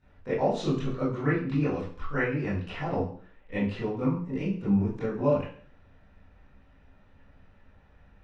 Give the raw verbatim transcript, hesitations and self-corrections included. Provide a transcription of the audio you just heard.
They also took a great deal of prey and cattle, and killed them and ate them with their blood.